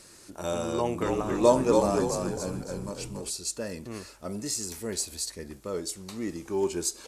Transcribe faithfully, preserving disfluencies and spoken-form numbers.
Uh, longer, longer, longer lines, lines and, and, and much more sustained. Mm. I mean, this is a very sophisticated bow. It's really gorgeous.